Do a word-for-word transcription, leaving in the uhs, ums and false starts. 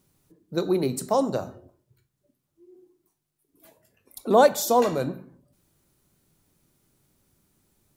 that we need to ponder. Like Solomon,